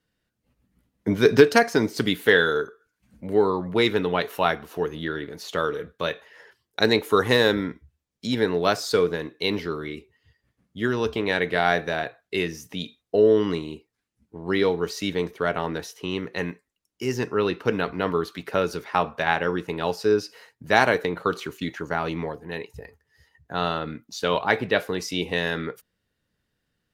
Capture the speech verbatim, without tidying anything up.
The, the Texans, to be fair, were waving the white flag before the year even started. But I think for him, even less so than injury, you're looking at a guy that is the only real receiving threat on this team and isn't really putting up numbers because of how bad everything else is. That, I think, hurts your future value more than anything. Um, so I could definitely see him